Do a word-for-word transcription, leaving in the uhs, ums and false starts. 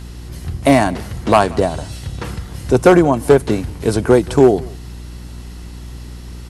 and live data. The thirty-one fifty is a great tool